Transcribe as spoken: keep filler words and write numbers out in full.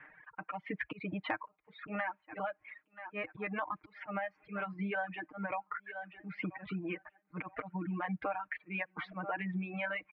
A klasický řidičák odposune výlet je jedno a to samé s tím rozdílem, že ten rok že musíte řídit v doprovodu mentora, který, jak už jsme tady zmínili,